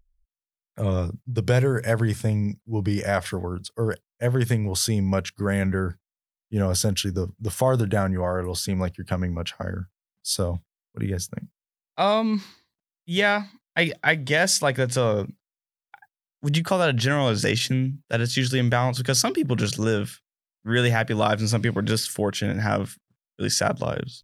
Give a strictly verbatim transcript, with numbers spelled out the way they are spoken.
uh, the better everything will be afterwards, or everything will seem much grander. You know, essentially the, the farther down you are, it'll seem like you're coming much higher. So what do you guys think? Um, yeah, I, I guess like that's a, would you call that a generalization that it's usually imbalanced? Because some people just live really happy lives and some people are just fortunate and have really sad lives.